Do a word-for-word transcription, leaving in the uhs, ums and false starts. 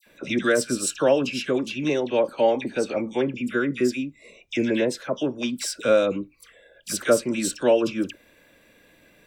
The address is astrology show at gmail dot com because I'm going to be very busy in the next couple of weeks um, discussing the astrology of